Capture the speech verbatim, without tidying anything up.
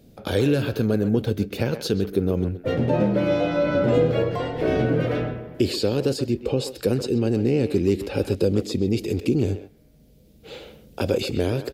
Eile hatte meine Mutter die Kerze mitgenommen. Ich sah, dass sie die Post ganz in meine Nähe gelegt hatte, damit sie mir nicht entginge. Aber ich merkte,